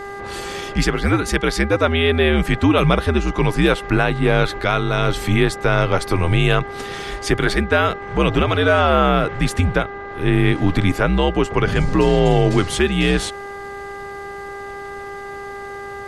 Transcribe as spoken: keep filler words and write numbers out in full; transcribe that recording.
Y se presenta, se presenta también en Fitur, al margen de sus conocidas playas, calas, fiesta, gastronomía. Se presenta, bueno, de una manera distinta, eh, utilizando, pues, por ejemplo, webseries.